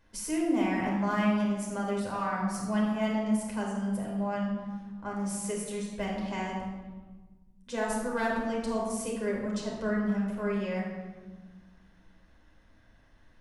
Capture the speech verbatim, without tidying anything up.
Soon there, and lying in his mother's arms, one hand in his cousin's and one on his sister's bent head, Jasper rapidly told the secret which had burdened him for a year.